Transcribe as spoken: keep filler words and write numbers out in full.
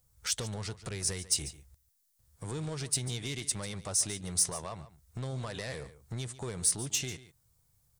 Что может произойти? Вы можете не верить моим последним словам, но умоляю, ни в коем случае